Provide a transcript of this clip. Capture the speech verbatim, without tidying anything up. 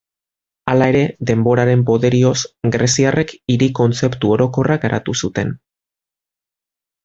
Hala ere, denboraren poderioz, greziarrek hiri-kontzeptu orokorra garatu zuten.